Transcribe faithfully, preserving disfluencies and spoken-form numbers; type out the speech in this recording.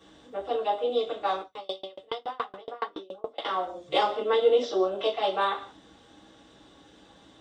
แล้วเพิ่นกับที่นี่เพิ่นก็ให้ในบ้านในบ้านเองเขาไปเอาไปเอาขึ้นมาอยู่ในศูนย์ใกล้ๆบ้าน